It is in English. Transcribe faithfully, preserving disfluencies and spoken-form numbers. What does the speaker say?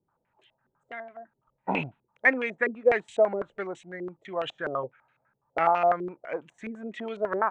Start over. Anyways, thank you guys so much for listening to our show. Um, season two is a wrap.